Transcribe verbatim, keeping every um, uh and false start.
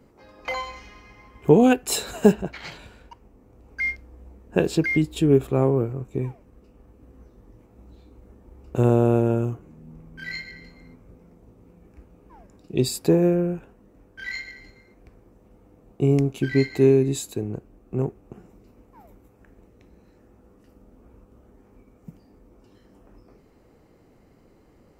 What? Hatch a Pichu with flower, okay. Uh, is there incubator distant? Nope.